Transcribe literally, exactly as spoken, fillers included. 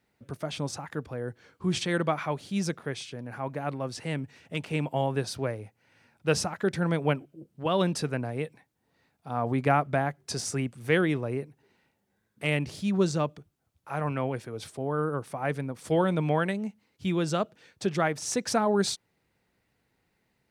a professional soccer player who shared about how he's a Christian and how God loves him and came all this way. The soccer tournament went well into the night. Uh, we got back to sleep very late, and he was up, I don't know if it was four or five in the four in the morning. He was up to drive six hours